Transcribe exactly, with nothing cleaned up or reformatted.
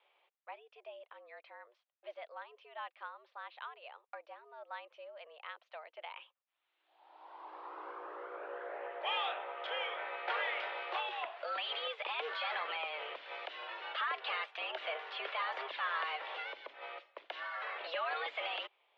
Ready to date on your terms? Visit line two dot com slash audio or download Line two in the App Store today. One, two, three, four. Ladies and gentlemen, podcasting since two thousand five. You're listening